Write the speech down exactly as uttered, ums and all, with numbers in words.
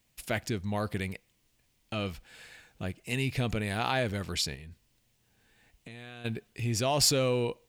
effective marketing of like any company I have ever seen. And he's also